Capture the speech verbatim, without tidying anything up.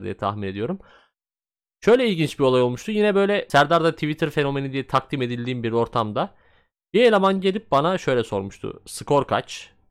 diye tahmin ediyorum. Şöyle ilginç bir olay olmuştu. Yine böyle Serdar'da Twitter fenomeni diye takdim edildiğim bir ortamda bir eleman gelip bana şöyle sormuştu. Skor kaç?